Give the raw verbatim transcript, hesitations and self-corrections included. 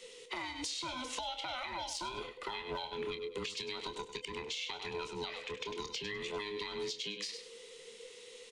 And some thought also cried Robin Hood, bursting out of the thicket and shouting with laughter till the tears ran down his cheeks.